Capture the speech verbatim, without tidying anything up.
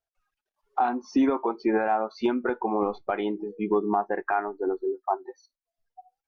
Han sido considerados siempre como los parientes vivos más cercanos de los elefantes.